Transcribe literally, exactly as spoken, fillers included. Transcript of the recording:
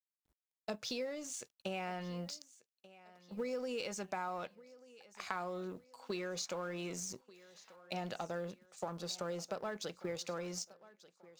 appears and really is about how queer stories and other forms of stories, but largely queer stories,